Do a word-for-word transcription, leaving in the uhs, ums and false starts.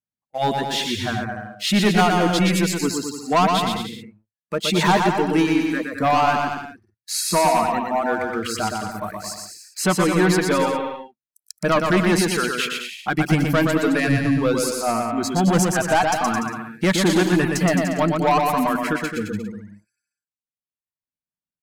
all that she had. She did not know Jesus was watching, but she had to believe that God saw and honored her sacrifice. Several years ago, at our previous church, I became friends with a man who was, uh, who was homeless at that time. He actually lived in a tent one block from our church building.